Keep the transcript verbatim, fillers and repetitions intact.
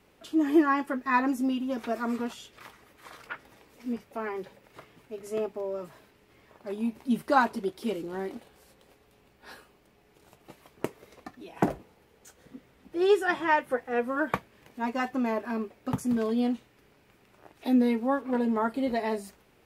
two ninety-nine from Adams Media, but I'm going to, let me find an example of, are you, you've got to be kidding, right? Yeah. These I had forever, and I got them at um, Books A Million, and they weren't really marketed as